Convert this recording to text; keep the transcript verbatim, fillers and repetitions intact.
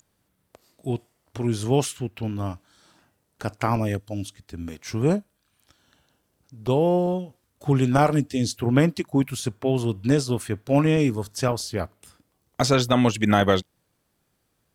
от производството на катана, японските мечове, до кулинарните инструменти, които се ползват днес в Япония и в цял свят. Аз сега ще дам, може би, най-важно.